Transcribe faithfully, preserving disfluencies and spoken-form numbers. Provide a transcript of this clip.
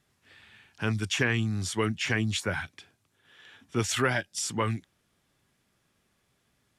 And the chains won't change that. The threats won't